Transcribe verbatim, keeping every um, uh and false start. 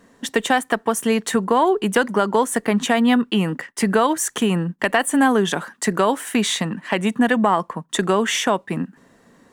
что часто после to go идет глагол с окончанием ing. To go skiing — кататься на лыжах. To go fishing — ходить на рыбалку. To go shopping.